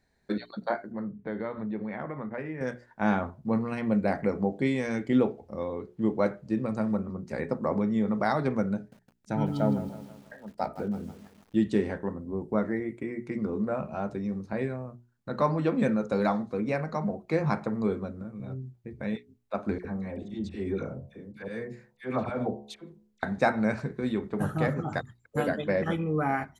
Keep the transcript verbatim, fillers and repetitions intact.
Tự nhiên mình ta mình từ cơ mình dùng cái áo đó mình thấy, à, mình hôm nay mình đạt được một cái, ơ, kỷ lục, ờ, vượt qua chính bản thân mình, mình chạy tốc độ bao nhiêu nó báo cho mình á. Xong hôm sau mình Ừm. mình tập để mình duy trì hoặc là mình vượt qua cái cái cái ngưỡng đó, à, tự nhiên mình thấy nó nó có giống như là tự động, tự giác nó có một kế hoạch trong người mình á là Ừm. phải phải tập luyện hàng ngày để duy trì là để để kiểu là hơi một chút cạnh tranh nữa, cứ dùng trong ngoặc kép mình cạnh với bạn Cạnh bè mình. tranh và